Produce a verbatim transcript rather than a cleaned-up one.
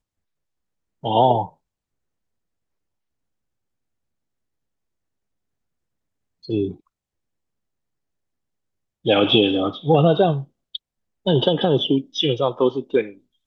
哦，是了解了解。哇，那这样，那你这样看的书基本上都是对你